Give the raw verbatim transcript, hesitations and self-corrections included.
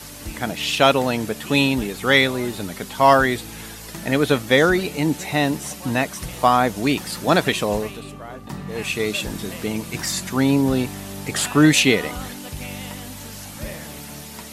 kind of shuttling between the Israelis and the Qataris. And it was a very intense next five weeks. One official described the negotiations as being extremely excruciating.